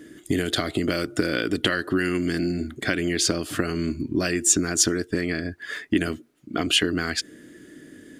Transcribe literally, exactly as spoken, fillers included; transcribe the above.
you know, talking about the, the dark room and cutting yourself from lights and that sort of thing. I, you know, I'm sure Max